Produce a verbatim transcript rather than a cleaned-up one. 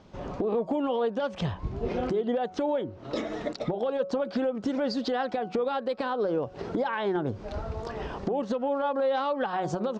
wuxuu ku noqday dadka ee dhibaato weyn boqol iyo toban kiiloomitir bay isu jiraan halkaan jooga hadda ka hadlayo iyo Caynabay buurta buur raableeya hawl haysa dad